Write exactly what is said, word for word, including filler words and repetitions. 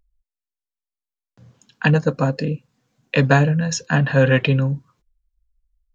Another party, a baroness and her retinue.